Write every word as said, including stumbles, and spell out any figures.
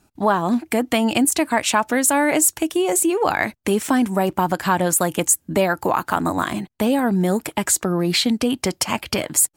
Well, good thing Instacart shoppers are as picky as you are. They find ripe avocados like it's their guac on the line. They are milk expiration date detectives.